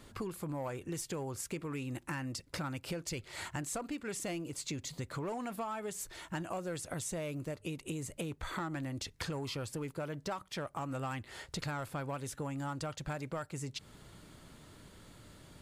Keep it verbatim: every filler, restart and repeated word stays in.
Poolfermoy, Listowel, Skibbereen and Clonakilty. And some people are saying it's due to the coronavirus, and others are saying that it is a permanent closure. So we've got a doctor on the line to clarify what is going on. Doctor Paddy Burke is a